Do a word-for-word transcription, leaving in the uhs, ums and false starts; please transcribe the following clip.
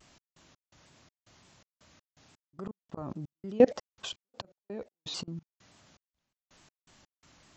Группа «Билет», что такое осень?